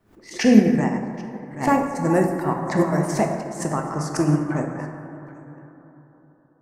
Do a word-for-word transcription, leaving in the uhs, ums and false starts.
Extremely rare, thanks for the most part to our effective cervical screening program.